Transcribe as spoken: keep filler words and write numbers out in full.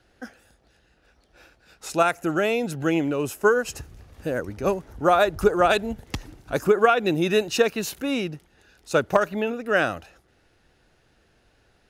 Slack the reins, bring him nose first. There we go. Ride, quit riding. I quit riding and he didn't check his speed, so I park him into the ground.